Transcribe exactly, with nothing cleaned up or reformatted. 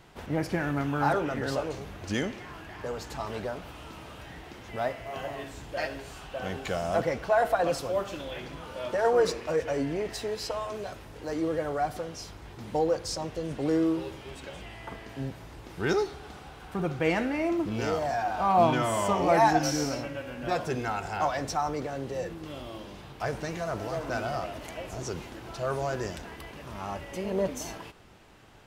You guys can't remember? I remember some of them. Do you? There was Tommy Gun, right? Uh, that is, that Thank is, God. Okay, clarify this one. Unfortunately, uh, there was a, a U two song that, that you were going to reference. Bullet something, blue. Blue Sky. Really? For the band name? No. Yeah. Oh, no. So glad yes. you didn't do that. No, no, no, no. That did not happen. Oh, and Tommy Gun did. No. I think I'd have blocked that out. That's a terrible idea. Ah, damn it.